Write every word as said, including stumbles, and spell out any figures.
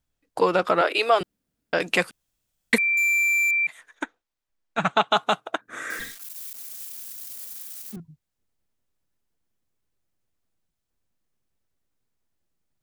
こう、だから今の逆、